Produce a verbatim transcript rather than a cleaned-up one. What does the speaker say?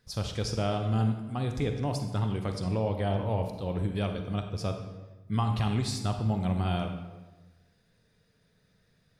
svenska sådär. Men majoriteten av avsnitten handlar ju faktiskt om lagar, avtal och hur vi arbetar med detta. Så att man kan lyssna på många av de här